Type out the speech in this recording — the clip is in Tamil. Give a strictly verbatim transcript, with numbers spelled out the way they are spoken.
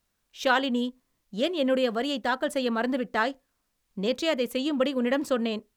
ஷாலினி, ஏன் என்னுடைய வரியை தாக்கல் செய்ய மறந்துவிட்டாய்? நேற்றே அதைச் செய்யும்படி உன்னிடம் சொன்னேன்.